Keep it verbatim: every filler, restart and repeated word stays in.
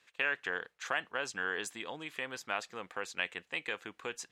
character, Trent Reznor is the only famous masculine person I can think of who puts